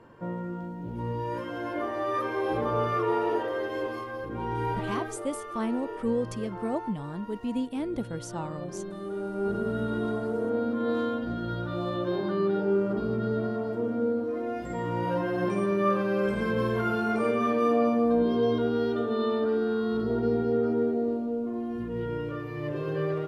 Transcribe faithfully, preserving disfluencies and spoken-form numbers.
Perhaps this final cruelty of Grognon would be the end of her sorrows.